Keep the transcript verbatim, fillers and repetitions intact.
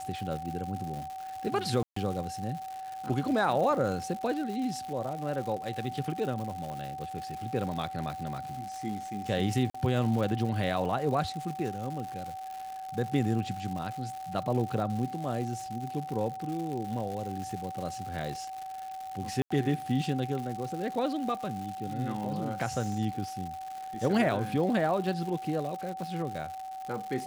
PlayStation da vida, era muito bom. Tem vários jogos que jogava assim, né? Porque como é a hora, você pode ali explorar, não era igual... Aí também tinha fliperama normal, né? Igual de fliperama, máquina, máquina, máquina. Sim, sim. Que sim. Aí você põe a moeda de um real lá. Eu acho que o fliperama, cara, dependendo do tipo de máquina, dá pra lucrar muito mais, assim, do que o próprio... Uma hora ali, você bota lá cinco reais. Porque você perder ficha naquele negócio ali é quase um bapa-níquel, né? Nossa. É quase um caça-níquel, assim. Isso é um real. Enfiou um real, já desbloqueia lá, o cara começa a jogar. Tava pensando